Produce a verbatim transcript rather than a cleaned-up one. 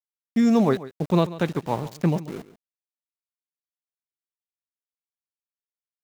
いうのも行ったりとかしてます？